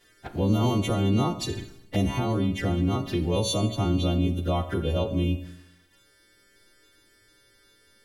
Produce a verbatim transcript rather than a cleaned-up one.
Well, now I'm trying not to. And how are you trying not to? Well, sometimes I need the doctor to help me